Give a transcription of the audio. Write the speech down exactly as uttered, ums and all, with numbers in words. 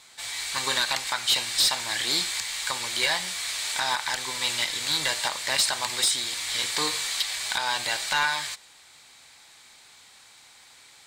menggunakan function summary, kemudian uh, argumennya ini data U T S tambang besi, yaitu uh, data